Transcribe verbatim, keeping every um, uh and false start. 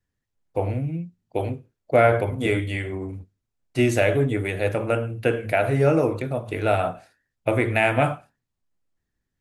cũng cũng qua cũng nhiều nhiều chia sẻ của nhiều vị thầy tâm linh trên cả thế giới luôn chứ không chỉ là ở Việt Nam á.